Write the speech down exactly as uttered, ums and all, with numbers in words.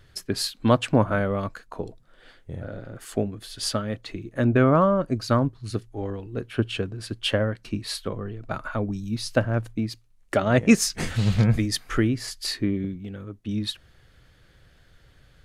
It's this much more hierarchical yeah. uh, form of society. And there are examples of oral literature. There's a Cherokee story about how we used to have these guys, yeah. these priests who, you know, abused